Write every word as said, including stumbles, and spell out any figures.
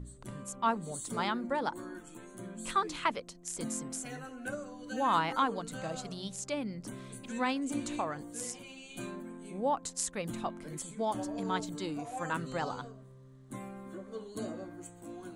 I want my umbrella. Can't have it, said Simpson. Why, I want to go to the East End. It rains in torrents. What, screamed Hopkins, what am I to do for an umbrella?